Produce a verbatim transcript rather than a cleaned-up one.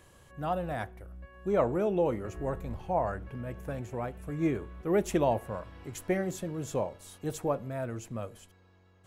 not an actor. We are real lawyers working hard to make things right for you. The Ritchie Law Firm, experience and results. It's what matters most.